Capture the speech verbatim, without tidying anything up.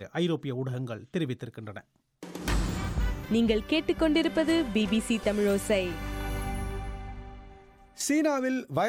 ஐரோப்பிய ஊடகங்கள் தெரிவித்திருக்கின்றன. நீங்கள் கேட்டுக்கொண்டிருப்பது பிபிசி தமிழோசை. சீனாவில்